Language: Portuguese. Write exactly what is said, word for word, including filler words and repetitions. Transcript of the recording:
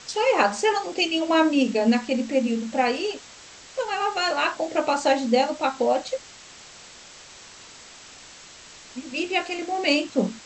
só errado. Se ela não tem nenhuma amiga naquele período para ir, então ela vai lá, compra a passagem dela, o pacote, e vive aquele momento.